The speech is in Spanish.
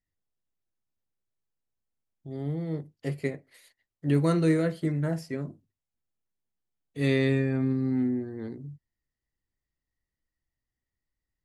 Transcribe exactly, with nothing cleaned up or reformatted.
Mm, es que yo cuando iba al gimnasio, em,